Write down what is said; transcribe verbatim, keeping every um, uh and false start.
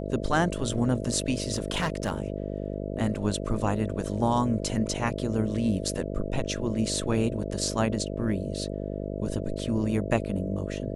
The plant was one of the species of cacti and was provided with long, tentacular leaves that perpetually swayed with the slightest breeze, with a peculiar beckoning motion.